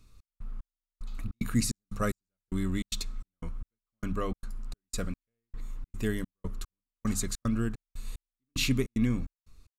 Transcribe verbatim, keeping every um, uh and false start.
decreases in price. We reached, you know, Bitcoin broke thirty-seven K, Ethereum broke twenty-six hundred, Shiba Inu